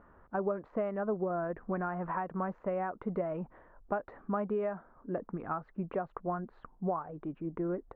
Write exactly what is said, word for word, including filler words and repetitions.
I won't say another word when I have had my say out today, but, my dear, let me ask you just once, why did you do it?